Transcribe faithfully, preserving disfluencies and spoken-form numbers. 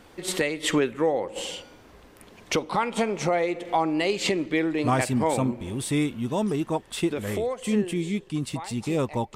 States withdraws to concentrate on nation building at home. 拉斯穆森表示，如果美國撤離，專注於建設自己嘅國